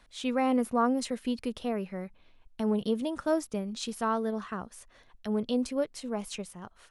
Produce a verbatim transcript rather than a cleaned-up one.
She ran as long as her feet could carry her, and when evening closed in, she saw a little house, and went into it to rest herself.